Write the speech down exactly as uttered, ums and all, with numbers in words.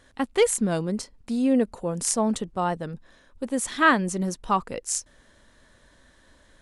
At this moment the unicorn sauntered by them, with his hands in his pockets.